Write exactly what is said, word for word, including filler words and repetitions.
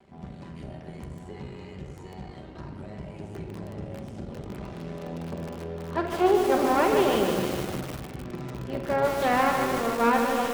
Okay, good morning. You girls are out for a ride.